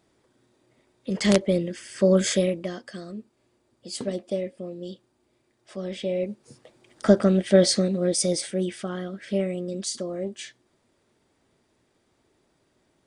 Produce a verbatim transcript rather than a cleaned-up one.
and type in fullshared dot com. It's right there for me. Fullshared. Click on the first one where it says free file sharing and storage.